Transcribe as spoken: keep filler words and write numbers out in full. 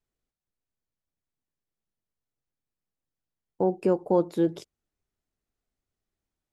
公共交通機